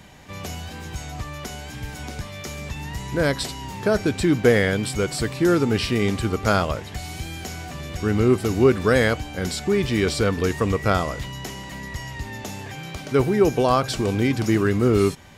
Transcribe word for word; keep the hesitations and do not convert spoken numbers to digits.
Next, cut the two bands that secure the machine to the pallet. Remove the wood ramp and squeegee assembly from the pallet. The wheel blocks will need to be removed